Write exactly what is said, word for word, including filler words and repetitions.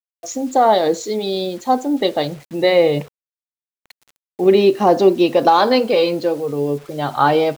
진짜 열심히 찾은 데가 있는데 우리 가족이, 그러니까 나는 개인적으로 그냥 아예